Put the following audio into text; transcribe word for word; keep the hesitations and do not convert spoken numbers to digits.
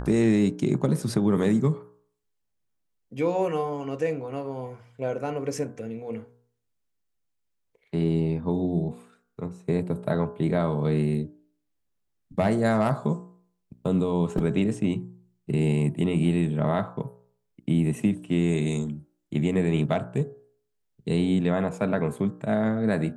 Pe- ¿qué- ¿Cuál es su seguro médico? Yo no, no tengo, no, la verdad no presento ninguno. Eh, uf, no sé, esto está complicado. Eh, vaya abajo, cuando se retire, sí, eh, tiene que ir abajo y decir que, que viene de mi parte, y ahí le van a hacer la consulta gratis.